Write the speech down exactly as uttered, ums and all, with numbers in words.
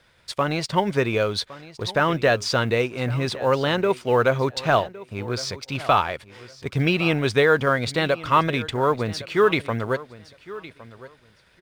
Funniest home videos, was found dead Sunday in his Orlando, Florida hotel. He was sixty-five. The comedian was there during a stand-up comedy tour when security from the